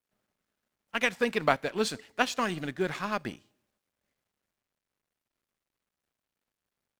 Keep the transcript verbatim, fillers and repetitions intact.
I got thinking about that. Listen, that's not even a good hobby.